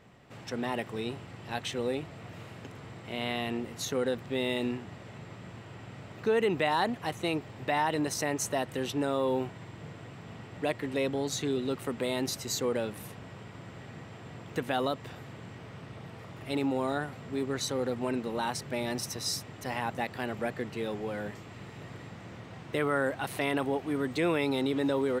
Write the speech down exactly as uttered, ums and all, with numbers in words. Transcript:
dramatically, actually. And it's sort of been good and bad. I think bad in the sense that there's no record labels who look for bands to sort of develop anymore. We were sort of one of the last bands to, to have that kind of record deal where they were a fan of what we were doing, and even though we were